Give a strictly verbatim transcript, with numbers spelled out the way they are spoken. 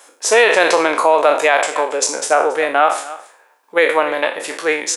Say a gentleman called on theatrical business. That will be enough. Wait one minute, if you please.